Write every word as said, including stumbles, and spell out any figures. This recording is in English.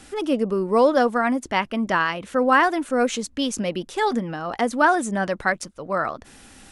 The Gigaboo rolled over on its back and died, for wild and ferocious beasts may be killed in Mo as well as in other parts of the world.